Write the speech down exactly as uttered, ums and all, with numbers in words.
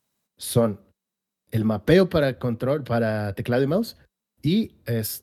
son el mapeo para control para teclado y mouse y,